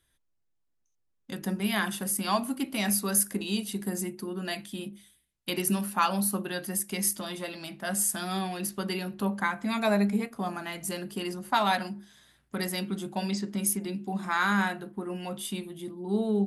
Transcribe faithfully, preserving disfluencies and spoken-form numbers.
Eu também acho, assim, óbvio que tem as suas críticas e tudo, né, que eles não falam sobre outras questões de alimentação, eles poderiam tocar. Tem uma galera que reclama, né, dizendo que eles não falaram, por exemplo, de como isso tem sido empurrado por um motivo de lucro.